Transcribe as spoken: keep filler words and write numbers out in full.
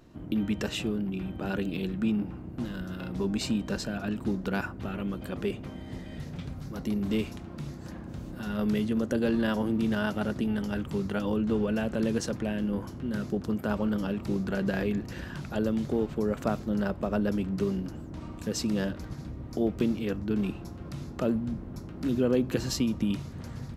invitasyon ni paring Elvin na bubisita sa Alcudra para magkape. Matindi. Uh, medyo matagal na ako hindi nakakarating ng Alcudra, although wala talaga sa plano na pupunta ako ng Alcudra dahil alam ko for a fact na napakalamig dun kasi nga open air dun eh. Pag nagra-ride ka sa city,